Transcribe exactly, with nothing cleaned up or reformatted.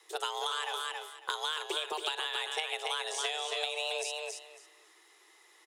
with a lot of, a lot of people, but I, I take it a lot of Zoom meetings.